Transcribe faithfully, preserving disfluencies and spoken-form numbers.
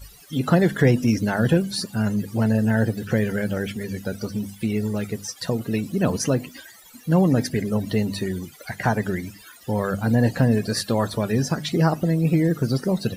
you kind of create these narratives, and when a narrative is created around Irish music that doesn't feel like it's totally, you know, it's like no one likes being lumped into a category, or and then it kind of distorts what is actually happening here, because there's lots of